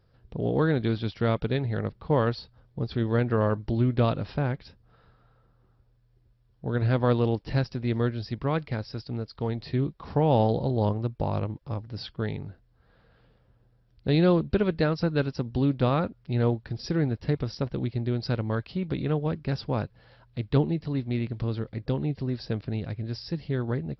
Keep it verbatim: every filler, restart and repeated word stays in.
But what we're going to do is just drop it in here, and of course, once we render our blue dot effect, we're going to have our little test of the emergency broadcast system that's going to crawl along the bottom of the screen. Now, you know, a bit of a downside that it's a blue dot, you know, considering the type of stuff that we can do inside a Marquee, but you know what? Guess what? I don't need to leave Media Composer. I don't need to leave Symfony. I can just sit here right in the